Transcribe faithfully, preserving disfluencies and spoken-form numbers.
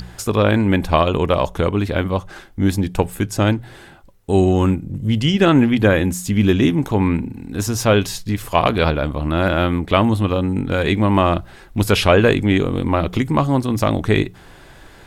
rein, mental oder auch körperlich einfach, müssen die topfit sein. Und wie die dann wieder ins zivile Leben kommen, ist es halt die Frage halt einfach. Ne? Ähm, klar muss man dann äh, irgendwann mal, muss der Schalter irgendwie mal Klick machen und so und sagen, okay,